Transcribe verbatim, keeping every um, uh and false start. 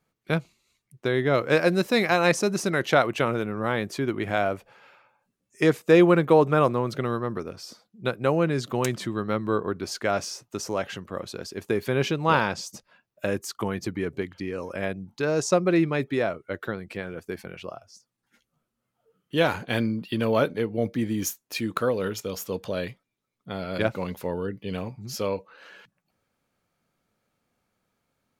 Yeah, there you go. And the thing, and I said this in our chat with Jonathan and Ryan too, that we have, if they win a gold medal, no one's going to remember this. No, no one is going to remember or discuss the selection process. If they finish in last, it's going to be a big deal. And uh, somebody might be out at Curling Canada if they finish last. Yeah. And you know what? It won't be these two curlers. They'll still play uh, yeah. going forward, you know? Mm-hmm. So